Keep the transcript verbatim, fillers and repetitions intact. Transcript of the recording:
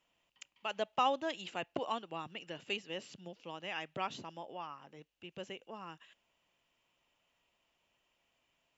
but the powder if I put on !wah! make the face very smooth lor then I brush some more !wah! the people say !wah!